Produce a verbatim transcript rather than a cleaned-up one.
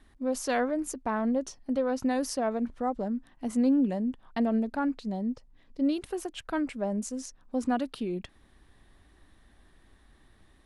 where servants abounded and there was no servant problem, as in England and on the Continent, the need for such contrivances was not acute.